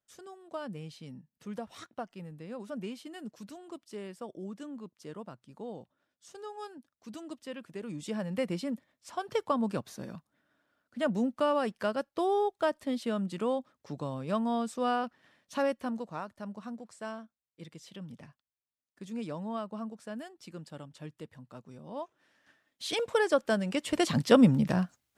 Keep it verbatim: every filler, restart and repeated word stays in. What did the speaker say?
수능과 내신 둘 다 확 바뀌는데요. 우선 내신은 구 등급제에서 오 등급제로 바뀌고 수능은 구 등급제를 그대로 유지하는데 대신 선택 과목이 없어요. 그냥 문과와 이과가 똑같은 시험지로 국어, 영어, 수학, 사회탐구, 과학탐구, 한국사 이렇게 치릅니다. 그중에 영어하고 한국사는 지금처럼 절대평가고요. 심플해졌다는 게 최대 장점입니다.